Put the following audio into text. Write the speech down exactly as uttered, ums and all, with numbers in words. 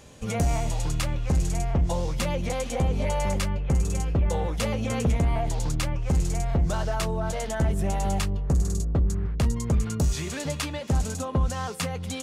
Yeah. Oh yeah yeah yeah yeah. Oh yeah yeah yeah. まだ終われないぜ。自分で決めた部ともなう責任